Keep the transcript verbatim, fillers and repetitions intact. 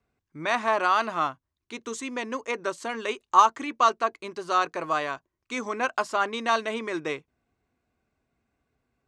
ਮੈਂ ਹੈਰਾਨ ਹਾਂ ਕਿ ਤੁਸੀਂ ਮੈਨੂੰ ਇਹ ਦੱਸਣ ਲਈ ਆਖ਼ਰੀ ਪਲ ਤੱਕ ਇੰਤਜ਼ਾਰ ਕਰਵਾਇਆ ਕਿ ਹੁਨਰ ਆਸਾਨੀ ਨਾਲ ਨਹੀਂ ਮਿਲਦੇ।